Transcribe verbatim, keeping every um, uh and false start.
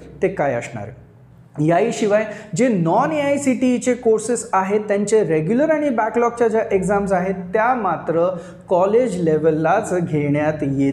ते काय असणार आहे. याशिवाय जे non A I C T ईचे courses आहेत त्यांचे रेग्युलर आणि बॅकलॉगच्या ज्या एक्झाम्स आहेत त्या मात्र कॉलेज लेवललाच घेण्यात येत